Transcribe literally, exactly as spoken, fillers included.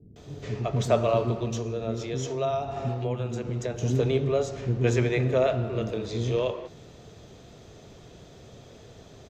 Apostar per l'autoconsum d'energia solar, moure'ns en mitjans sostenibles, però és evident que la transició